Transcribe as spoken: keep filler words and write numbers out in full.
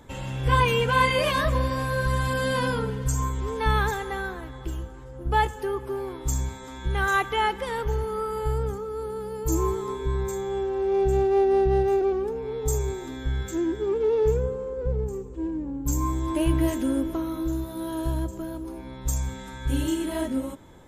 తెగదు పాపము తీరదు